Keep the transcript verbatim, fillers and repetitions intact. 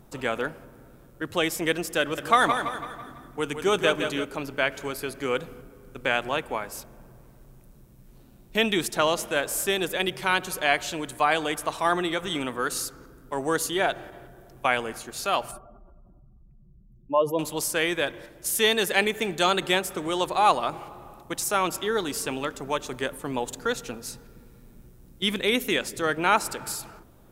together, replacing it instead with karma, where the good that we do comes back to us as good, the bad likewise. Hindus tell us that sin is any conscious action which violates the harmony of the universe, or worse yet, violates yourself. Muslims will say that sin is anything done against the will of Allah, which sounds eerily similar to what you'll get from most Christians. Even atheists or agnostics